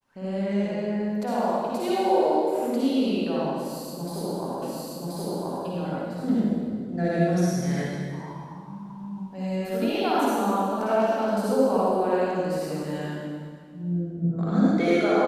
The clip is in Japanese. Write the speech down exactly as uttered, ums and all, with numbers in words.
へえ、じゃあ、一応フリーランス、まあそうか、まあそうか、になるんですかね。うん。なりますね。ああ、えー、フリーランスの働き方すごく憧れるんですよね。うん、まあ安定感